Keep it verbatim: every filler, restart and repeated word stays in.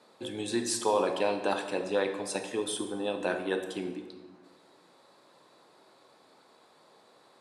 du musée d'histoire locale d'Arcadia est consacré au souvenir d'Harriet Quimby.